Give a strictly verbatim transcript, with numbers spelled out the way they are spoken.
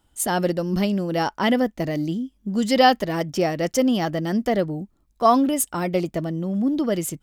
ಸಾವಿರದ ಒಂಬೈನೂರ ಅರವತ್ತರಲ್ಲಿ ಗುಜರಾತ್ ರಾಜ್ಯ ರಚನೆಯಾದ ನಂತರವೂ ಕಾಂಗ್ರೆಸ್ ಆಡಳಿತವನ್ನು ಮುಂದುವರಿಸಿತು.